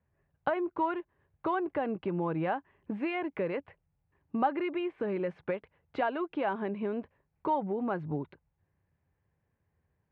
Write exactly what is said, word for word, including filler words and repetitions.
أمۍ کوٚر کونکن موریہ زیر کٔرِتھ مغربی سٲحلس پٮ۪ٹھ چالوکیاہن ہُنٛد قوبوٗ مضبوٗط۔